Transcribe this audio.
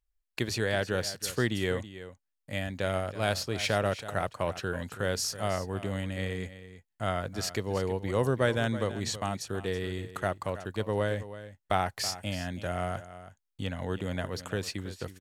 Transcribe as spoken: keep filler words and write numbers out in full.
give us your address. It's free to you. And uh, lastly, shout out to Crop Culture and Chris. Uh, we're doing a, uh, this giveaway will be over by then, but we sponsored a Crop Culture giveaway box. And, uh, you know, we're doing that with Chris. He was the